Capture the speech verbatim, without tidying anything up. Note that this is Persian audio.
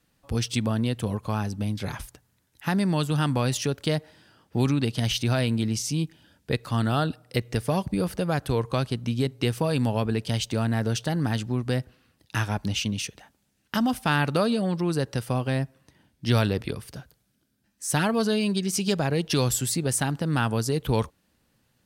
پشتیبانی ترک‌ها از بین رفت. همین موضوع هم باعث شد که ورود کشتی‌های انگلیسی به کانال اتفاق بیفته و ترک‌ها که دیگه دفاعی مقابل کشتی‌ها نداشتن مجبور به عقب نشینی شدن. اما فردای اون روز اتفاق جالبی افتاد. سربازای انگلیسی که برای جاسوسی به سمت مواضع ترک